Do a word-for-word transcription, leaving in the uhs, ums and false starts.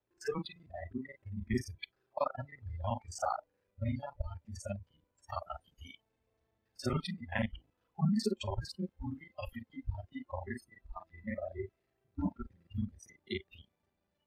सरोजिनी नायडू ने एनिबेसेंट और अन्य महिलाओं के साथ महिला भारतीय संघ की स्थापना की थी। सरोजिनी नायडू उन्नीस सौ चौबीस में पूर्वी अफ्रीकी भारतीय कांग्रेस में भाग लेने वाले दो प्रतिनिधियों में से एक थी।